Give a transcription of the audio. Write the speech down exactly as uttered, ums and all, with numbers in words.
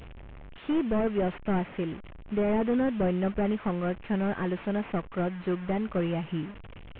সি বৰ ব্যস্ত আছিল ডেৰাডুনত বন্যপ্ৰাণী সংৰক্ষণৰ আলোচনা চক্ৰত যোগদান কৰি আহি